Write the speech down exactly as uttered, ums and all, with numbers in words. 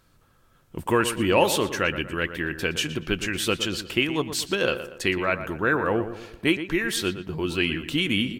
Of course, we also tried to direct your attention to pitchers such as Caleb Smith, Tayrod Guerrero, Nate Pearson, Jose Urquidy,